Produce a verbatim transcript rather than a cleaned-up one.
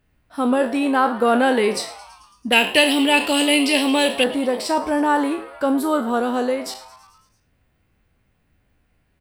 हमर दिन आब गनल अछि। डॉक्टर हमरा कहलनि जे हमर प्रतिरक्षा प्रणाली कमजोर भऽ रहल अछि।